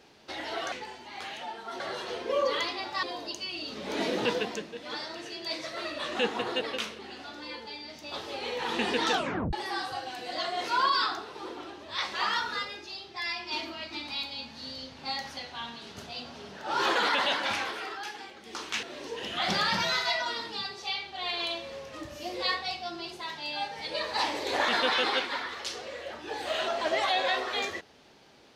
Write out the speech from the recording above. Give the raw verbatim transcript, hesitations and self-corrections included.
How managing time, effort, and energy helps your family? Thank you. Ano, nakakatulong yan? Siyempre, yung tatay ko may sakit. Ano